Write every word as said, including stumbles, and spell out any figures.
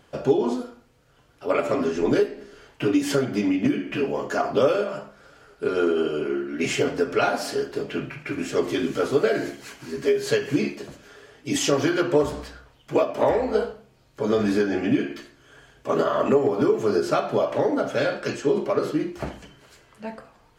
La pause, avant la fin de la journée, tous les cinq dix minutes ou un quart d'heure, euh, les chefs de place, tout le chantier du personnel, ils étaient sept huit, ils changeaient de poste pour apprendre pendant des années minutes. Pendant un an ou deux, on faisait ça pour apprendre à faire quelque chose par la suite. D'accord.